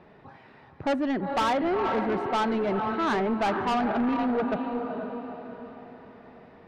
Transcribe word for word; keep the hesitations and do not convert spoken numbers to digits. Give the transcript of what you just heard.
President Biden is responding in kind by calling a meeting with the